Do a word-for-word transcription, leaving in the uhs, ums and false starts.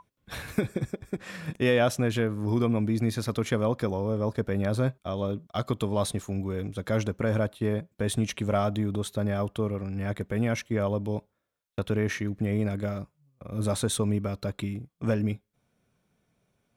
Je jasné, že v hudobnom biznise sa točia veľké love, veľké peniaze, ale ako to vlastne funguje? Za každé prehratie pesničky v rádiu dostane autor nejaké peniažky, alebo sa to rieši úplne inak a zase som iba taký veľmi?